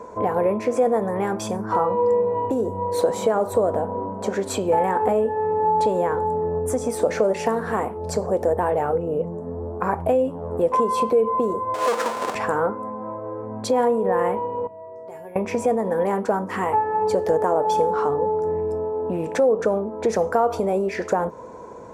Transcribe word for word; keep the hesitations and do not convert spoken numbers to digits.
两个人之间的能量平衡 ，B 所需要做的就是去原谅 A， 这样自己所受的伤害就会得到疗愈，而 A 也可以去对 B 做出补偿。这样一来，两个人之间的能量状态就得到了平衡。宇宙中这种高频的意识状态